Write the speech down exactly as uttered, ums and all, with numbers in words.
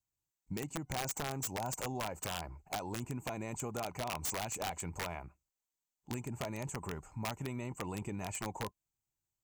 Make your pastimes last a lifetime at Lincoln Financial dot com slash action plan. Lincoln Financial Group, marketing name for Lincoln National Corporation.